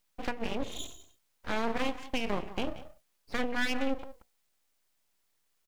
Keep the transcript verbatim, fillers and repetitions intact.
means uh, right speed of the, so nine is